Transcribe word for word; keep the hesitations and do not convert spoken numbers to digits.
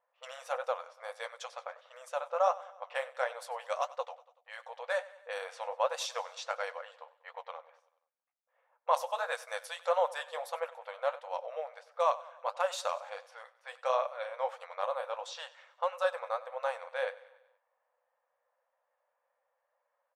否認されたらですね、税務調査官に否認されたら、まあ、見解の相違があったということで、えー、その場で指導に従えばいいということなんです。まあ、そこでですね、追加の税金を納めることになるとは思うんですが、まあ、大した、えー、追加、えー、納付にもならないだろうし、犯罪でも何でもないので、